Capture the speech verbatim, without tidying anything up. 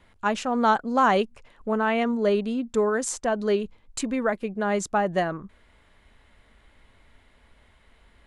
I shall not like, when I am Lady Doris Studley, to be recognized by them.